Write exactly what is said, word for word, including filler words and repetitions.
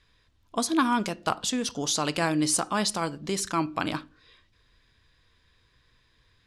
Osana hanketta syyskuussa oli käynnissä I Started This-kampanja,